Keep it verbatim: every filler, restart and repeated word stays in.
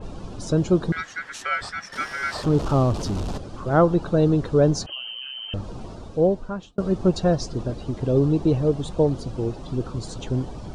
Central Communist Party, proudly claiming Kerensky, all passionately protested that he could only be held responsible to the constituent